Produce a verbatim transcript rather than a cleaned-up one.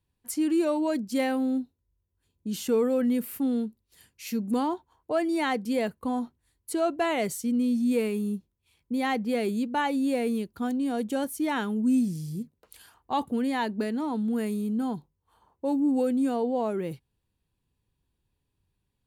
Àti rí owó jẹun ìṣòro ni fún un, ṣùgbọ́n ó ní adìẹ kan tí ó bẹ̀rẹ̀ sí ní yé ẹyin, ni adìẹ yìí bá yé ẹyin kan ní ọjọ́ tí à ń wí yìí. Ọkùnrin àgbẹ̀ náà mú ẹyin náà, ó wúwo ní ọwọ́ rẹ̀.